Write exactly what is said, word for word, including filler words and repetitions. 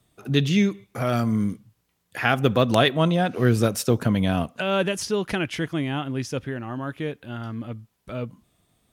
Did you um, have the Bud Light one yet, or is that still coming out? Uh, that's still kind of trickling out, at least up here in our market. Um, a, a